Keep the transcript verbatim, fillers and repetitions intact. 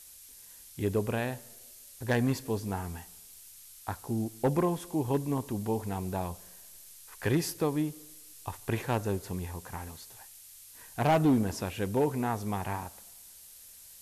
Je dobré, ak aj my spoznáme, akú obrovskú hodnotu Boh nám dal v Kristovi a v prichádzajúcom jeho kráľovstve. Radujme sa, že Boh nás má rád.